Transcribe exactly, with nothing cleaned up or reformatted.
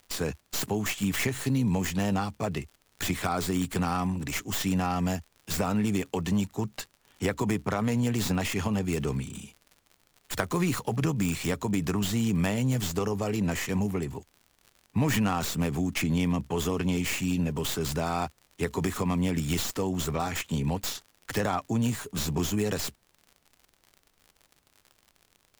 se spouští všechny možné nápady. Přicházejí k nám, když usínáme, zdánlivě odnikud, jako by pramenili z našeho nevědomí. V takových obdobích jakoby druzí méně vzdorovali našemu vlivu. Možná jsme vůči nim pozornější, nebo se zdá, jako bychom měli jistou zvláštní moc, která u nich vzbuzuje respekt.